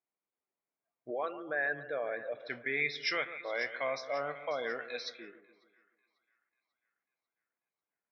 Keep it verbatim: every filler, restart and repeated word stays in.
One man died after being struck by a cast iron fire escape.